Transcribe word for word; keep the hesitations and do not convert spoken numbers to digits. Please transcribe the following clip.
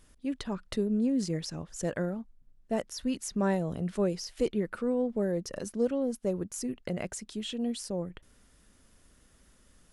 "You talk to amuse yourself," said Earl. That sweet smile and voice fit your cruel words as little as they would suit an executioner's sword.